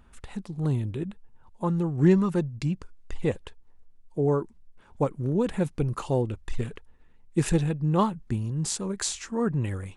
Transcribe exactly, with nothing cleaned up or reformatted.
had landed on the rim of a deep pit, or what would have been called a pit if it had not been so extraordinary.